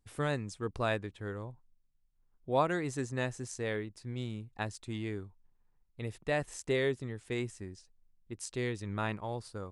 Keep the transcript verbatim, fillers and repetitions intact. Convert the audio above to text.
"Friends," replied the turtle, "water is as necessary to me as to you, and if death stares in your faces, it stares in mine also."